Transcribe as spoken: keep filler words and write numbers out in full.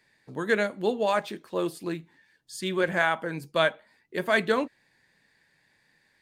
We're gonna we'll watch it closely, see what happens. But if I don't